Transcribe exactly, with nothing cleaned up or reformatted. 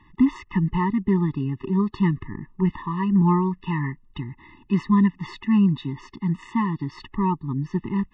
This compatibility of ill temper with high moral character is one of the strangest and saddest problems of ethics.